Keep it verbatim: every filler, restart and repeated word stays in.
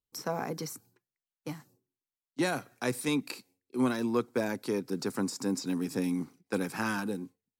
So I just, yeah. Yeah, I think when I look back at the different stints and everything that I've had, and